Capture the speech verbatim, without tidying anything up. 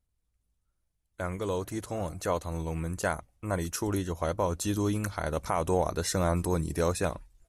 两个楼梯通往教堂的龙门架，那里矗立着怀抱基督婴孩的帕多瓦的圣安多尼雕像。